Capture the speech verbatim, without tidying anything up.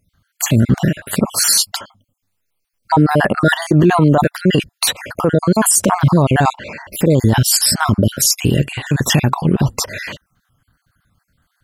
timmerfrost. Och när Marie blundar på nytt kunde hon nästan höra Frejas snabba steg över trägolvet.